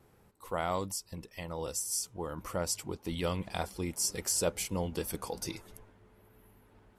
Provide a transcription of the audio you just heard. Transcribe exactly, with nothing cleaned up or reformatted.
Crowds and analysts were impressed with the young athlete's exceptional difficulty.